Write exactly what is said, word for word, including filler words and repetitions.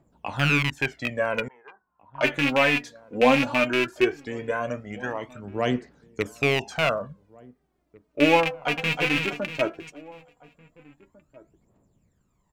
one hundred fifty nanometer. I can write one hundred fifty nanometer. I can write the full term. Or I can put a different type of